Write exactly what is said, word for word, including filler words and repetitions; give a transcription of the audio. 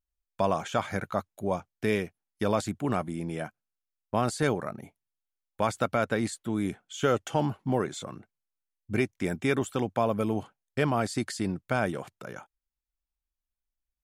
pala shaherkakkua, tee ja lasi punaviiniä, vaan seurani. Vastapäätä istui Sir Tom Morrison, brittien tiedustelupalvelu M I sixin pääjohtaja.